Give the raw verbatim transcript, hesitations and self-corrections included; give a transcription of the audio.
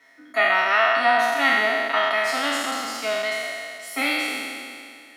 Canadá y Australia alcanzó las posiciones seis